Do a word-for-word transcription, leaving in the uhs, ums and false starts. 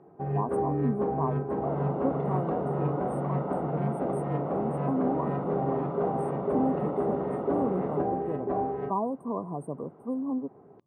That's why we need guided tours, book guided tours, activities, excursions, and more things like this to make your trip truly unforgettable. Viator has over three hundred